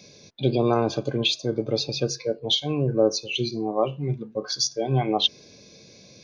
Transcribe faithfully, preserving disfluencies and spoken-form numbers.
Региональное сотрудничество и добрососедские отношения являются жизненно важными для благосостояния наших